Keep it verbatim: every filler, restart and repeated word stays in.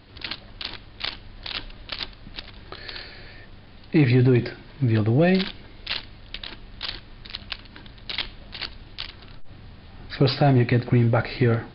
If you do it the other way, first time you get green back here,